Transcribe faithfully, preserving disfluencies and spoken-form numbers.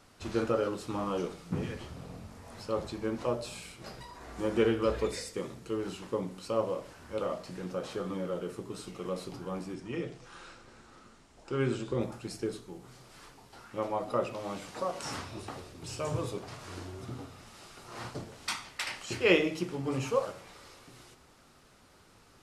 Accidentarea lui Smana ieri. S-a accidentat și ne-a dereglat tot sistemul. Trebuie să jucăm Sava, era accidentat și el nu era refăcut o sută la sută, v-am zis ieri. Trebuie să jucăm cu Cristescu. La marcaj nu am jucat. S-a văzut. Și e echipă bunișoară.